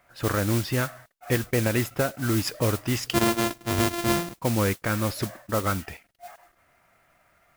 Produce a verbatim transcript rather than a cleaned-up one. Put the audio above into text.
su renuncia el penalista Luis Ortiz como decano subrogante.